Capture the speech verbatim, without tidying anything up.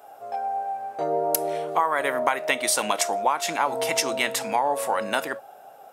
Alright everybody, thank you so much for watching. I will catch you again tomorrow for another